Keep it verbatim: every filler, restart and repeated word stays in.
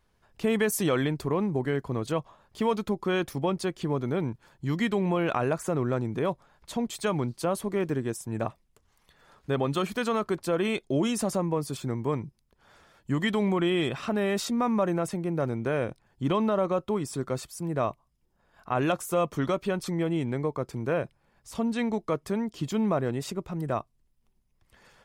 케이비에스 열린 토론 목요일 코너죠. 키워드 토크의 두 번째 키워드는 유기동물 안락사 논란인데요. 청취자 문자 소개해드리겠습니다. 네, 먼저 휴대전화 끝자리 오이사삼 번 쓰시는 분. 유기동물이 한 해에 십만 마리나 생긴다는데 이런 나라가 또 있을까 싶습니다. 안락사 불가피한 측면이 있는 것 같은데 선진국 같은 기준 마련이 시급합니다.